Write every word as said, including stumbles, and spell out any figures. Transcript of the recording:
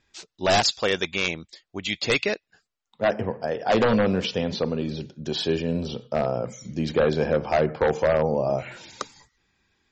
last play of the game. Would you take it? I, I don't understand some of these decisions. Uh, these guys that have high profile, uh,